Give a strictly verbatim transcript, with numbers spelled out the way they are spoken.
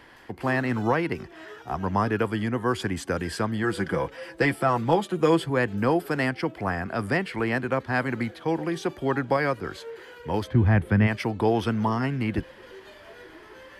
plan in writing. I'm reminded of a university study some years ago. They found most of those who had no financial plan eventually ended up having to be totally supported by others. Most who had financial goals in mind needed